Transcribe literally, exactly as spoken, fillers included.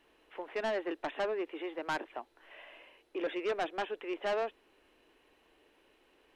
Funciona desde el pasado dieciséis de marzo y los idiomas más utilizados